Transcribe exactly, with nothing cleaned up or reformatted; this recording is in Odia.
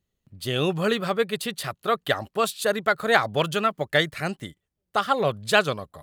ଯେଉଁଭଳି ଭାବେ କିଛି ଛାତ୍ର କ୍ୟାମ୍ପସ୍ ଚାରିପାଖରେ ଆବର୍ଜନା ପକାଇଥାନ୍ତି, ତାହା ଲଜ୍ଜାଜନକ।